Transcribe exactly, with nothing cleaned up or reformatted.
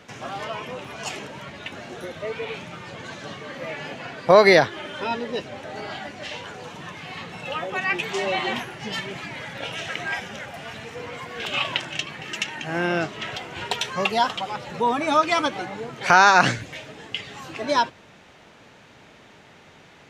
हो गया। हाँ हो गया, बोहनी हो गया मतलब। हाँ चलिए आप